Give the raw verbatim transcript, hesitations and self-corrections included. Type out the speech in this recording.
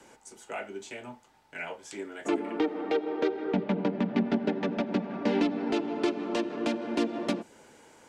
subscribe to the channel, and I hope to see you in the next video.